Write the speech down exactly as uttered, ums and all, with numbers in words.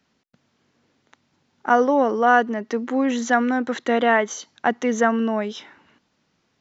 алло ладно ты будешь за мной повторять а ты за мной